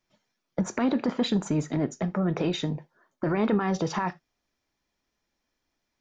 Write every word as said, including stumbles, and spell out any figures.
In spite of deficiencies in its implementation, the randomized attack